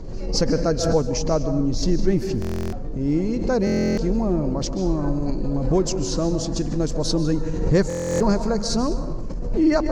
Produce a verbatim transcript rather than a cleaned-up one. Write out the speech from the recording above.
secretário de esporte do estado, do município, enfim. E teremos aqui uma, acho que uma, uma boa discussão, no sentido que nós possamos aí fazer uma reflexão e